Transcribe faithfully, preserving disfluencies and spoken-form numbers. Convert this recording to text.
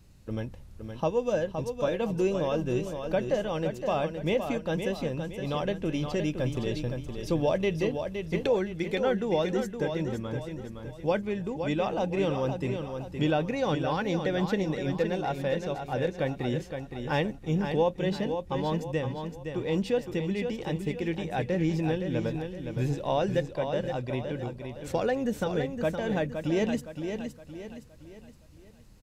However, in spite of doing all this, Qatar on its part made few concessions in order to reach a reconciliation. So what it did, it told we cannot do all these thirteen demands. What we'll do, we'll all agree on one thing. We'll agree on non-intervention in the internal affairs of other countries and in cooperation amongst them to ensure stability and security at a regional level. This is all that Qatar agreed to do. Following the summit, Qatar had clearly, clearly, clearly